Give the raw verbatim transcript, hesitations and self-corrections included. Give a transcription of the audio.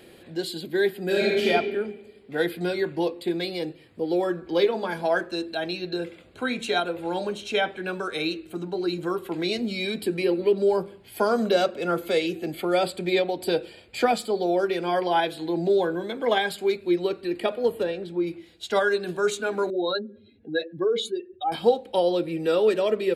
This is a very familiar chapter, very familiar book to me, and the Lord laid on my heart that I needed to preach out of Romans chapter number eight for the believer, for me and you to be a little more firmed up in our faith and for us to be able to trust the Lord in our lives a little more. And remember last week we looked at a couple of things. We started in verse number one, and that verse that I hope all of you know. It ought to be a